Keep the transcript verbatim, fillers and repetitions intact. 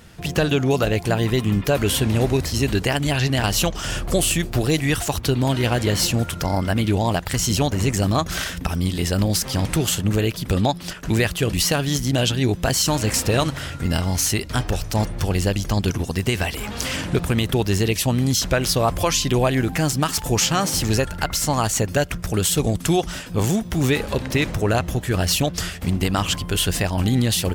L'hôpital de Lourdes avec l'arrivée d'une table semi-robotisée de dernière génération conçue pour réduire fortement l'irradiation tout en améliorant la précision des examens. Parmi les annonces qui entourent ce nouvel équipement, l'ouverture du service d'imagerie aux patients externes, une avancée importante pour les habitants de Lourdes et des Vallées. Le premier tour des élections municipales se rapproche, il aura lieu le quinze mars prochain. Si vous êtes absent à cette date ou pour le second tour, vous pouvez opter pour la procuration, une démarche qui peut se faire en ligne sur le